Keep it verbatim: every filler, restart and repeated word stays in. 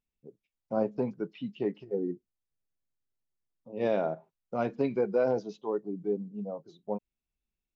I think the P K K, yeah. And I think that that has historically been, you know, because one